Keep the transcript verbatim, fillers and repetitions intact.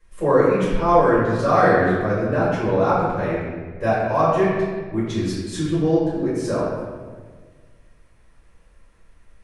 For each power desires by the natural appetite that object which is suitable to itself.